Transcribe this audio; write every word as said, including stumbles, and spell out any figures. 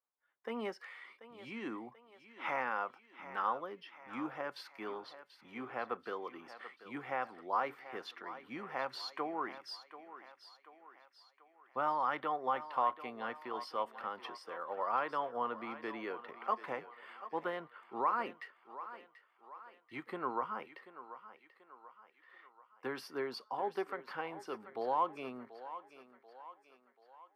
Thing is, you have knowledge, you have skills, you have abilities, you have life history, you have stories. Well, I don't like talking, I feel self-conscious there, or I don't want to be videotaped. Okay, well then, write. You can write. There's, there's all different kinds of blogging